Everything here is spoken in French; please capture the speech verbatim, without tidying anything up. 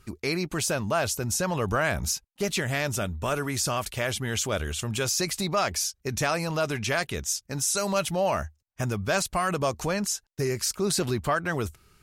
to eighty percent less than similar brands. Get your hands on buttery soft cashmere sweaters from just sixty bucks, Italian leather jackets, and so much more. And the best part about Quince, they exclusively partner with